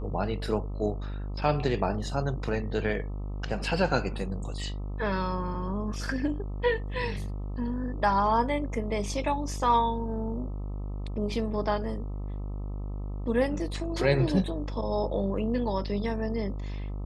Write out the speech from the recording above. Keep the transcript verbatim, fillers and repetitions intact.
많이 들었고 사람들이 많이 사는 브랜드를 그냥 찾아가게 되는 거지. 어, 음. 아, 나는 근데 실용성 중심보다는 브랜드 음. 충성도도 브랜드? 좀 더, 어, 있는 것 같아. 왜냐면은